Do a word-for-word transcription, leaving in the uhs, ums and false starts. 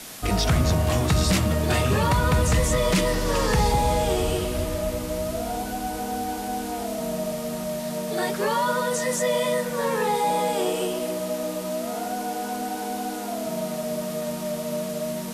Constraints imposed to stun the pain. Roses in the rain, like roses in the rain.